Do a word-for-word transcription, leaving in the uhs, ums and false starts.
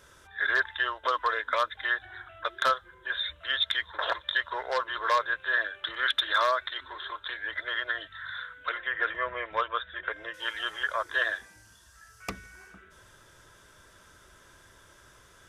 रेत के ऊपर पड़े कांच के पत्थर इस बीच की खूबसूरती को और भी बढ़ा देते हैं। टूरिस्ट यहाँ की खूबसूरती देखने ही नहीं बल्कि गर्मियों में मौज मस्ती करने के लिए भी आते हैं।